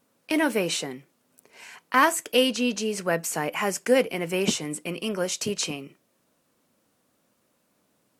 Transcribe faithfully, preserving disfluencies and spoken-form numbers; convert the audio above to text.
Innovation. Ask A G G's website has good innovations in English teaching.